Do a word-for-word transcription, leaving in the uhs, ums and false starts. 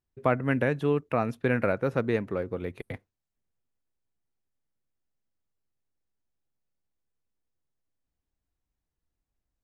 Department है जो transparent रहता है सभी एम्प्लॉय को लेके।